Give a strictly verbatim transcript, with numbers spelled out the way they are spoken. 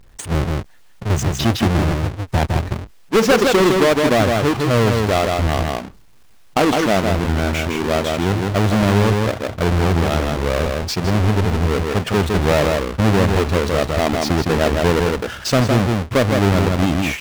This is teaching you back. This episode is brought to you by Hotels dot com. I was traveling internationally last year. I was in Mallorca. I didn't know the island well. So then we head towards the water. We go on Hotels dot com and see what they have available. Something preferably on the beach.